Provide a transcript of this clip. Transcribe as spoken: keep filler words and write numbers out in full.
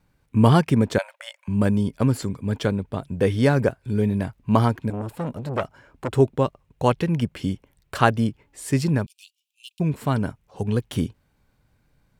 ꯃꯍꯥꯛꯀꯤ ꯃꯆꯥꯅꯨꯄꯤ ꯃꯅꯤ ꯑꯃꯁꯨꯡ ꯃꯆꯥꯅꯨꯄꯥ ꯗꯍꯌꯥꯒ ꯂꯣꯏꯅꯅ ꯃꯍꯥꯛꯅ ꯃꯐꯝ ꯑꯗꯨꯗ ꯄꯨꯊꯣꯛꯄ ꯀꯣꯇꯟꯒꯤ ꯐꯤ, ꯈꯥꯗꯤ ꯁꯤꯖꯤꯟꯅꯕꯗ ꯃꯄꯨꯡ ꯐꯥꯅ ꯍꯣꯡꯂꯛꯈꯤ꯫